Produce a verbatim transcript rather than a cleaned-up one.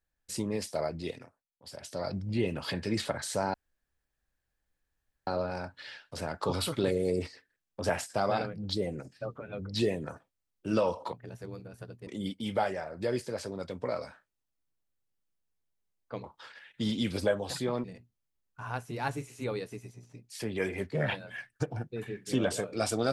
El cine estaba lleno, o sea, estaba lleno, gente disfrazada, o sea, cosplay, o sea, Claro, estaba bueno, lleno, loco, loco. lleno, loco. Que la segunda solo tiene. Y, y vaya, ¿ya viste la segunda temporada? ¿Cómo? Y, y pues la Ya emoción, viste. Ah, sí, ah, sí, sí, sí, obvio, sí, sí, sí, sí. sí, yo dije, ¿qué? Ya. Sí, sí, sí, Sí, la, obvio, se- la obvio. segunda